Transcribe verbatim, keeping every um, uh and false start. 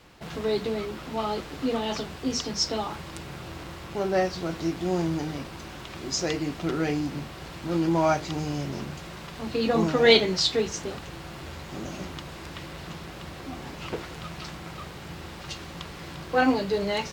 career doing while, you know, as an Eastern Star. Well, that's what they're doing when they, they say they parade, when they're marching in. And okay, you don't parade out in the streets still. No. What I'm going to do next